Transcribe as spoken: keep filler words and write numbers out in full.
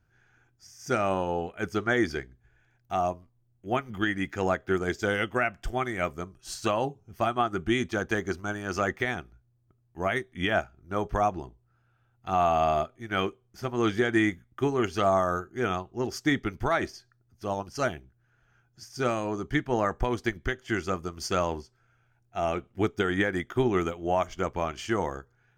So it's amazing. Um, one greedy collector, they say, I grab twenty of them. So if I'm on the beach, I take as many as I can. Right? Yeah, no problem. Uh, you know, some of those Yeti coolers are, you know, a little steep in price. That's all I'm saying. So the people are posting pictures of themselves uh, with their Yeti cooler that washed up on shore.